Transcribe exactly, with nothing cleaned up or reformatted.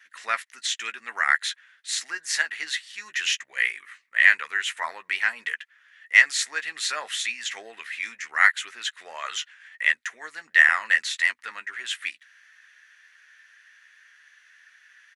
The cleft that stood in the rocks, Slid sent his hugest wave, and others followed behind it, and Slid himself seized hold of huge rocks with his claws, and tore them down and stamped them under his feet.